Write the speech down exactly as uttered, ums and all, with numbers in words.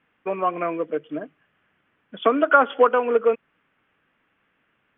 Loan வாங்கினவங்க பிரச்சனை. சொந்த காசு போட்டவங்களுக்கு வந்து